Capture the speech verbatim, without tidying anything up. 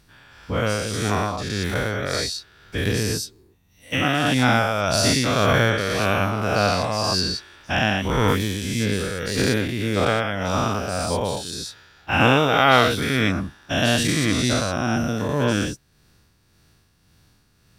What is this? I have seen us and we us and we and you